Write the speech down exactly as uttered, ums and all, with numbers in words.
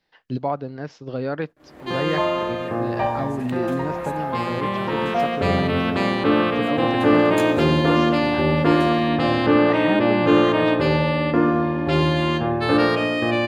لبعض الناس اتغيرت زيك بن- او ل- لناس تانية ما اتغيرتش وفضلت ثابتة زي ما هي. في الاول وفي الاخر هو بس يعني نحاول ما نبقاش